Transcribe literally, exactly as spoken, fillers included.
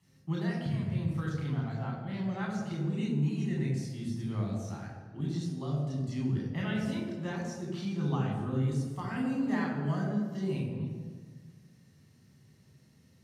When that campaign first came out, I thought, man, when I was a kid, we didn't need an excuse to go outside. We just loved to do it. And I think that's the key to life, really, is finding that one thing